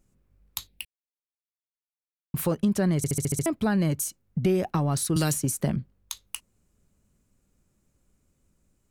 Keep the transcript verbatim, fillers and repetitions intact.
For internet, seven planets dey our solar system.